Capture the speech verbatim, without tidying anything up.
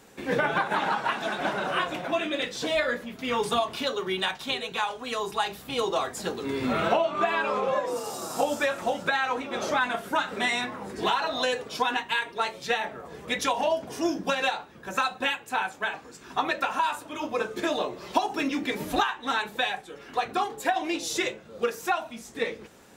I can put him in a chair if he feels all killery. Now cannon got wheels like field artillery. Mm. Whole battle, whole, bit, whole battle he been trying to front, man. Lot of lip, trying to act like Jagger. Get your whole crew wet up, cause I baptize rappers. I'm at the hospital with a pillow, hoping you can flatline faster. Like don't tell me shit with a selfie stick.